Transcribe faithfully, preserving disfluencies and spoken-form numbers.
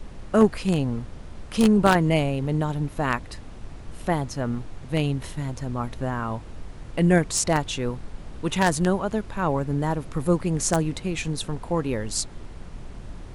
O king, king by name and not in fact, phantom, vain phantom art thou, inert statue, which has no other power than that of provoking salutations from courtiers.